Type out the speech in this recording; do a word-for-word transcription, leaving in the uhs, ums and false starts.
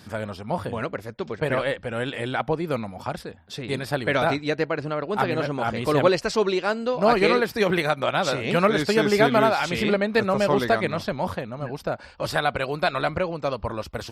O sea, que no se moje. Bueno, perfecto. Pues pero pero, eh, pero él, él ha podido no mojarse. Sí. Tiene esa libertad. Pero a ti ya te parece una vergüenza a que no me, se moje. Con lo cual, estás obligando no, a que... No, yo no le estoy obligando a nada. ¿Sí? Yo no le estoy sí, obligando sí, a nada. A mí sí, simplemente no me gusta obligando. que no se moje. No me gusta. O sea, la pregunta... No le han preguntado por los presupuestos